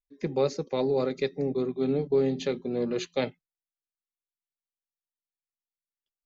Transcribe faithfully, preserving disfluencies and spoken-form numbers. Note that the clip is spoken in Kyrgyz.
басып алуу аракетин көргөнү боюнча күнөөлөшкөн.